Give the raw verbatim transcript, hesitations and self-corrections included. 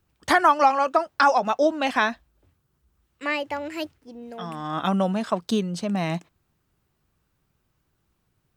ถ้าน้องร้องเราต้องเอาออกมาอุ้มไหมคะไม่ต้องให้กินนมอ๋อเอานมให้เขากินใช่ไหม